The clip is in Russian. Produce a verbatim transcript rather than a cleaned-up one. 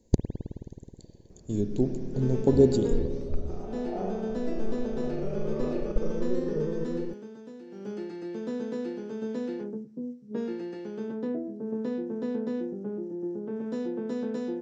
ютуб ну погоди